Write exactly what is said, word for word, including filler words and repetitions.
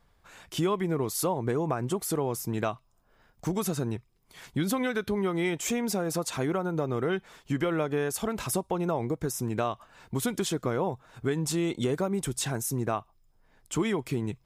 기업인으로서 매우 만족스러웠습니다. 구구사사님, 윤석열 대통령이 취임사에서 자유라는 단어를 유별나게 서른다섯 번이나 언급했습니다. 무슨 뜻일까요? 왠지 예감이 좋지 않습니다. 조이오케이님,